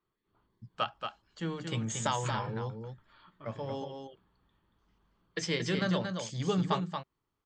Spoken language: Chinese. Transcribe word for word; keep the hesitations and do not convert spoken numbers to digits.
吧吧，就挺烧脑咯。然后，而且就那种提问方方